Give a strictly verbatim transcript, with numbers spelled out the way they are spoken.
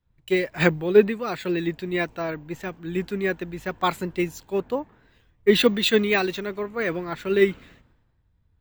কে হ্যাঁ বলে দিব আসলে লিথুনিয়া তার ভিসা লিথুনিয়াতে ভিসা পার্সেন্টেজ কত এইসব বিষয় নিয়ে আলোচনা করব এবং আসলেই